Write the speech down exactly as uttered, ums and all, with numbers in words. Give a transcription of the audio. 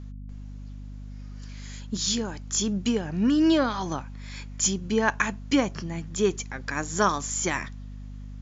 Я тебя меняла тебя опять надеть оказался